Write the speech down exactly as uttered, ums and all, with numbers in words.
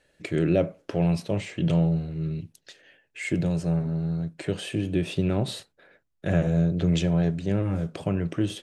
Que là, pour l'instant, je suis dans, je suis dans un cursus de finance. Euh, donc j'aimerais bien euh, prendre le plus